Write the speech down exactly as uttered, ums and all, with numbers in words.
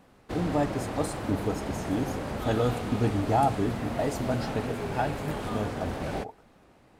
Unweit des Ostufers des Sees verläuft über die Jabel die Eisenbahnstrecke Parchim–Neubrandenburg.